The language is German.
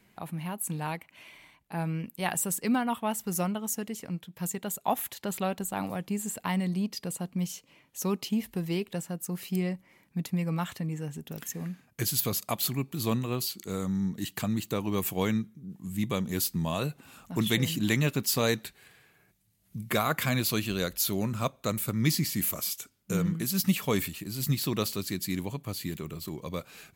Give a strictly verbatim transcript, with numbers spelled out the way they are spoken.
auf dem Herzen lag. Ähm, ja, ist das immer noch was Besonderes für dich? Und passiert das oft, dass Leute sagen, oh, dieses eine Lied, das hat mich so tief bewegt, das hat so viel mit mir gemacht in dieser Situation? Es ist was absolut Besonderes. Ähm, ich kann mich darüber freuen, wie beim ersten Mal. Ach, und wenn schön. ich längere Zeit gar keine solche Reaktion habe, dann vermisse ich sie fast. Mhm. Ähm, es ist nicht häufig. Es ist nicht so, dass das jetzt jede Woche passiert oder so. Aber